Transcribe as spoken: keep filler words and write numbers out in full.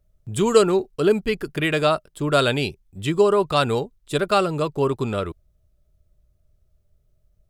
జూడోను Olympic క్రీడగా చూడాలని Jigoro కానో చిరకాలంగా కోరుకున్నారు.